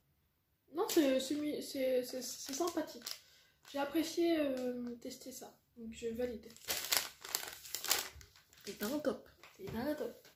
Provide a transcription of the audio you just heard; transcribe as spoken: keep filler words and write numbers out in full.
Non, c'est sympathique. J'ai apprécié euh, tester ça. Donc je valide. C'est un top. C'est un top.